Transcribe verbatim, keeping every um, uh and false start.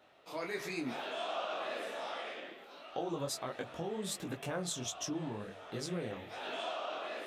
All of us are opposed to the cancer's tumor, Israel.